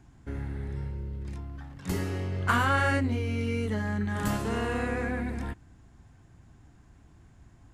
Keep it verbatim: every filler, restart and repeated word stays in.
I need another